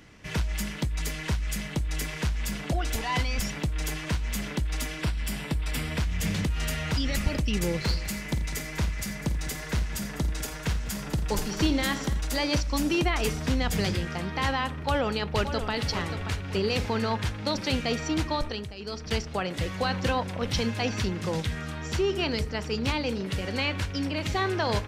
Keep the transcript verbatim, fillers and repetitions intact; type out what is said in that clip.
culturales y deportivos. Oficinas, Playa Escondida, esquina Playa Encantada, Colonia Puerto Palchán. Teléfono dos treinta y cinco, treinta y dos, trescientos cuarenta y cuatro, ochenta y cinco. Sigue nuestra señal en internet ingresando